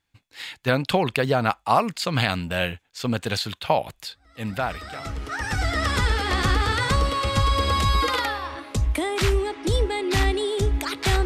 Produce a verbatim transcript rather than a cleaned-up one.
Den tolkar gärna allt som händer som ett resultat, en verkan.